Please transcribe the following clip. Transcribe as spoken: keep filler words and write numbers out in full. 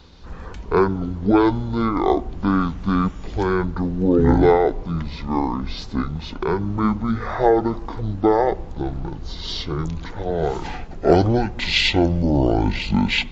And when they are, they, they plan to roll out these various things, and maybe how to combat them at the same time. I'd like to summarize this